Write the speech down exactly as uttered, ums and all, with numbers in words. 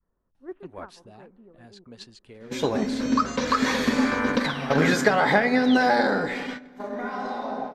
What's that? Asked Missus Carey. God, we just gotta hang in there!